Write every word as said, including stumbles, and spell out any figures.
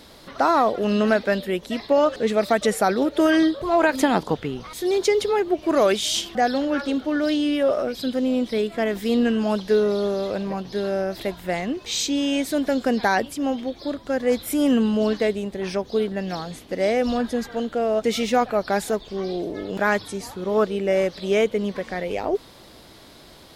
Da, un nume pentru echipă, își vor face salutul. Cum au reacționat copiii? Sunt din ce în ce mai bucuroși. De-a lungul timpului sunt unii dintre ei care vin în mod, în mod frecvent și sunt încântați. Mă bucur că rețin multe dintre jocurile noastre. Mulți îmi spun că se și joacă acasă cu frații, surorile, prietenii pe care îi au.